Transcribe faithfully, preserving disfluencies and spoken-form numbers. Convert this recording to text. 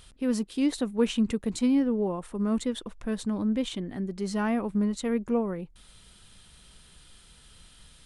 He was accused of wishing to continue the war for motives of personal ambition and the desire of military glory.